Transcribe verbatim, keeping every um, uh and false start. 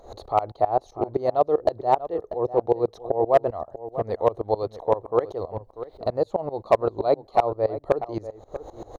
Bullets podcast will be another adapted OrthoBullets Core webinar from the OrthoBullets Core curriculum, and this one will cover leg calvae perthes